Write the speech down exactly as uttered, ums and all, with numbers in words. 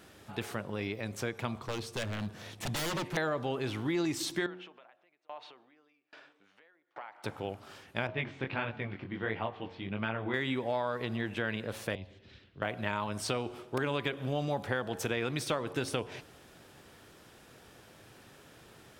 differently and to come close to him. Today, the parable is really spiritual, but I think it's also really very practical. And I think it's the kind of thing that could be very helpful to you, no matter where you are in your journey of faith right now. And so we're going to look at one more parable today. Let me start with this. So